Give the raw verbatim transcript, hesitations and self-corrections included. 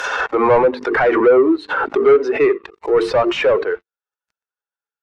The moment the kite rose, the birds hid or sought shelter.